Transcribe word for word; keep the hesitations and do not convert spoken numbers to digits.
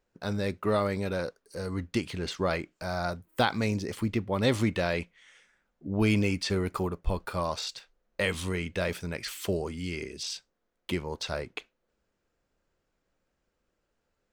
and they're growing at a, a ridiculous rate. Uh, that means if we did one every day, we need to record a podcast every day for the next four years, give or take.